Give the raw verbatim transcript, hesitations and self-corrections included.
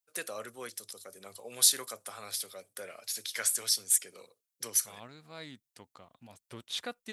ってたアルバイトとかでなんか面白かった話とかあったら、ちょっと聞かせてほしいんですけど、どうですかね？アルバイトか。まあ、どっちかって